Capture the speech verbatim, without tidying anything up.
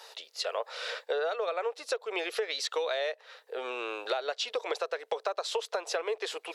notizia, no? Eh, allora, la notizia a cui mi riferisco è, um, la, la cito come è stata riportata sostanzialmente su tutti